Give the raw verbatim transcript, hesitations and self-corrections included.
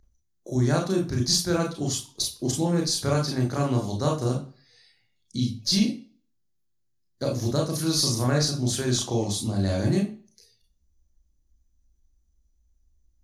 която е преди спират, основният спирателен кран на водата и ти водата влиза с дванайсет атмосфери скорост на лягане